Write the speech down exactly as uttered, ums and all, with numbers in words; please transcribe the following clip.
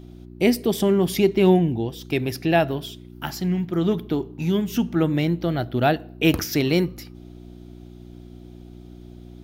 Estos son los siete hongos que mezclados hacen un producto y un suplemento natural excelente.